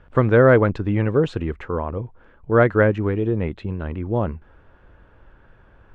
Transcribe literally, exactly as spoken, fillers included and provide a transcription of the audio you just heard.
From there I went to the University of Toronto, where I graduated in eighteen ninety-one.